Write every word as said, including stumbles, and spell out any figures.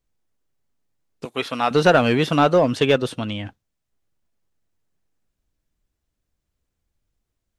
तो कोई सुना दो सर, हमें भी सुना दो, हमसे क्या दुश्मनी है।